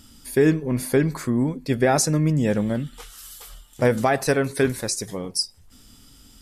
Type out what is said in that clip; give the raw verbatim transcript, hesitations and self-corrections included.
Film und Filmcrew diverse Nominierungen bei weiteren Filmfestivals.